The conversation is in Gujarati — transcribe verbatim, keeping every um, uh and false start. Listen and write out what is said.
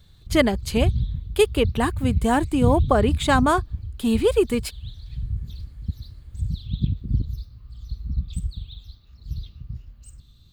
જનક છે કે કેટલાક વિદ્યાર્થીઓ પરીક્ષામાં કેવી રીતે છે.